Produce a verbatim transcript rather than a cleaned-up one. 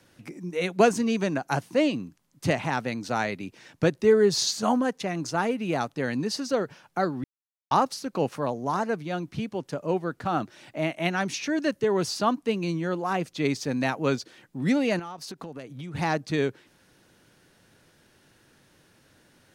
It wasn't even a thing to have anxiety. But there is so much anxiety out there, and this is a, a real obstacle for a lot of young people to overcome. And, and I'm sure that there was something in your life, Jason, that was really an obstacle that you had to